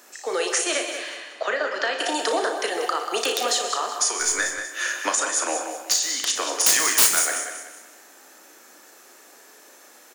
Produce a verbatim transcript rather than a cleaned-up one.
この育成例、これが具体的にどうなってるのか見ていきましょうか。そうですね。まさにその地域との強いつながり